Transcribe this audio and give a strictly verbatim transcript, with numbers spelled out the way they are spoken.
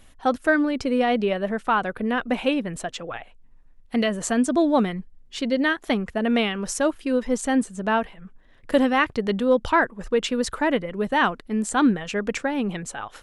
held firmly to the idea that her father could not behave in such a way, and as a sensible woman, she did not think that a man with so few of his senses about him could have acted the dual part with which he was credited without, in some measure, betraying himself.